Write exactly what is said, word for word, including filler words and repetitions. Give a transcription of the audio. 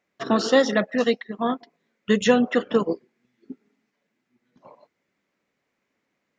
Française la plus récurrente de John Turturro.